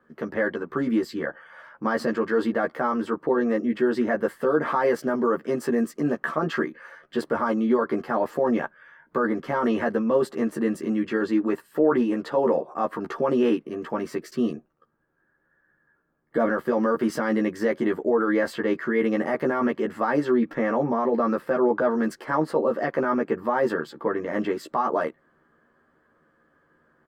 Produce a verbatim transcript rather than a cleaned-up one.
compared to the previous year. My Central Jersey dot com is reporting that New Jersey had the third highest number of incidents in the country, just behind New York and California. Bergen County had the most incidents in New Jersey with forty in total, up from twenty-eight in twenty sixteen. Governor Phil Murphy signed an executive order yesterday creating an economic advisory panel modeled on the federal government's Council of Economic Advisors, according to N J Spotlight.